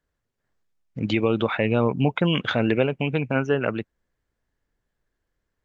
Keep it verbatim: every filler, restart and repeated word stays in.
دي برضو حاجة ممكن خلي بالك، ممكن تنزل الابليكيشن